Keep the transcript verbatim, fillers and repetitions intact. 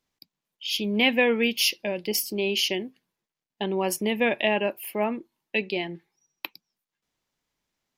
She never reached her destination, and was never heard from again.